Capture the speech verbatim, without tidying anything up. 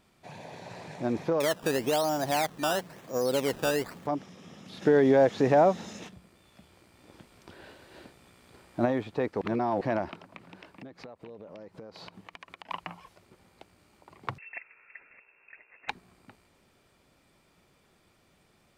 and fill it up to the gallon and a half mark, or whatever size pump sprayer you actually have. And I usually take the, and I'll kind of mix up a little bit like this.